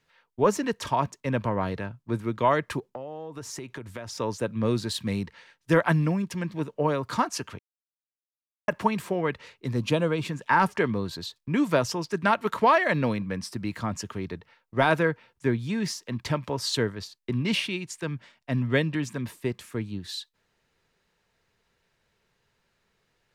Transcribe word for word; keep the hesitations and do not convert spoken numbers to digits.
Wasn't it taught in a Baraita with regard to all the sacred vessels that Moses made, their anointment with oil consecrated? At that point forward, in the generations after Moses, new vessels did not require anointments to be consecrated. Rather, their use in temple service initiates them and renders them fit for use.